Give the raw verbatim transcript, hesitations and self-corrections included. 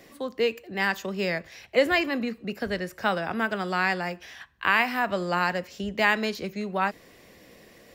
full, thick, natural hair. It's not even be because of this color. I'm not gonna lie. Like, I have a lot of heat damage. If you watch